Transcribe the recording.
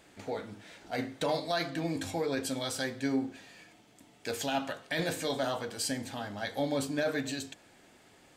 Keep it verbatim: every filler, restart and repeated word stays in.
important. I don't like doing toilets unless I do the flapper and the fill valve at the same time. I almost never just